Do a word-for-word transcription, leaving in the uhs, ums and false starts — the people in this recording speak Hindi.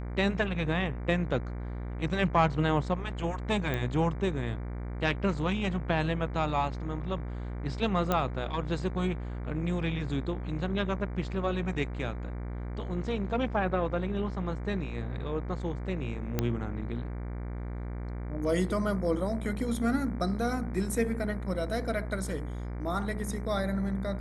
टेन तक लेके गए, टेन तक इतने पार्ट्स बनाए और सब में जोड़ते गए जोड़ते गए कैरेक्टर्स वही है जो पहले में था लास्ट में, मतलब इसलिए मजा आता है। और जैसे कोई न्यू रिलीज हुई तो इंसान क्या करता है, पिछले वाले में देख के आता है, तो उनसे इनका भी फायदा होता है, लेकिन लोग समझते नहीं है और इतना सोचते नहीं है मूवी बनाने के लिए। वही तो मैं बोल रहा हूँ, क्योंकि उसमें ना बंदा दिल से भी कनेक्ट हो जाता है करेक्टर से। मान ले किसी को आयरन मैन का